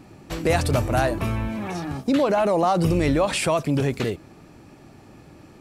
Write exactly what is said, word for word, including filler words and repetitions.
perto da praia e morar ao lado do melhor shopping do Recreio.